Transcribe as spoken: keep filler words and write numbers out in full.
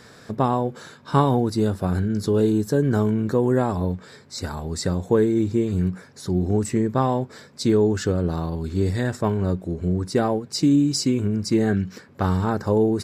报，豪杰犯罪怎能够饶？小小回应速去报，旧舍老爷放了鼓角，七星剑把头